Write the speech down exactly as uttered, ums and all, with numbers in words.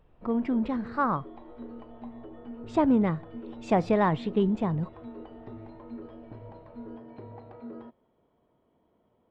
公众账号。下面呢，小雪老师给你讲的。